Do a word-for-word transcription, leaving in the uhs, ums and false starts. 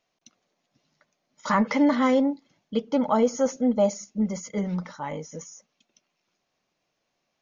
Frankenhain liegt im äußersten Westen des Ilm-Kreises.